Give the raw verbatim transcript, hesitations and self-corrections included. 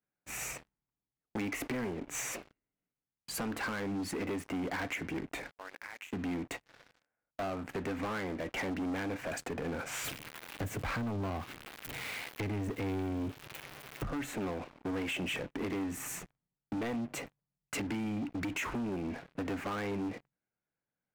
we experience. Sometimes it is the attribute or an attribute of the divine that can be manifested in us. And subhanAllah, it is a personal relationship. It is meant to be between the divine